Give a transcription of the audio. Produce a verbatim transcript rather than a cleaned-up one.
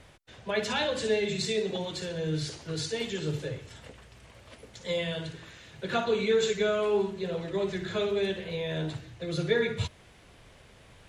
My title today, as you see in the bulletin, is The Stages of Faith. And a couple of years ago, you know, we were going through COVID, and there was a very